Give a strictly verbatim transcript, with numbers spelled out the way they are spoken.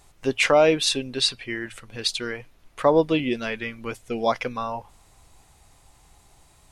The tribe soon disappeared from history, probably uniting with the Waccamaw.